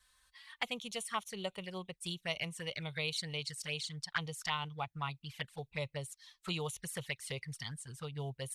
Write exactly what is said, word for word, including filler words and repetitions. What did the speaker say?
I think you just have to look a little bit deeper into the immigration legislation to understand what might be fit for purpose for your specific circumstances or your business.